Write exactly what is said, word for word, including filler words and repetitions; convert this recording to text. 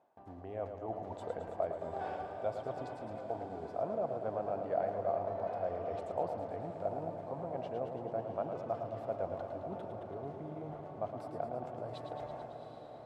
mehr Wirkung zu entfalten. Das hört sich ziemlich ominös an, aber wenn man an die eine oder andere Partei rechts außen denkt, dann kommt man ganz schnell auf den Gedanken, Mann, das machen die verdammt gut und irgendwie machen es die anderen vielleicht